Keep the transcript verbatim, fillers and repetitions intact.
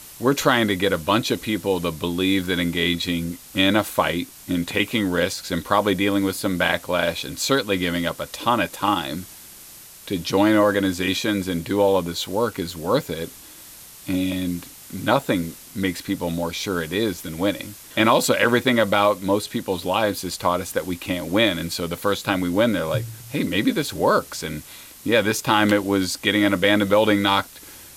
We're trying to get a bunch of people to believe that engaging in a fight and taking risks and probably dealing with some backlash and certainly giving up a ton of time to join organizations and do all of this work is worth it. And nothing makes people more sure it is than winning. And also everything about most people's lives has taught us that we can't win. And so the first time we win, they're like, hey, maybe this works. And yeah, this time it was getting an abandoned building knocked